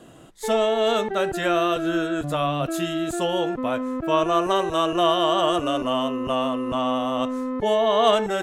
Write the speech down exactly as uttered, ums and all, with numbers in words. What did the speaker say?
圣诞假日扎起松柏，哗啦啦啦啦啦啦啦啦，欢乐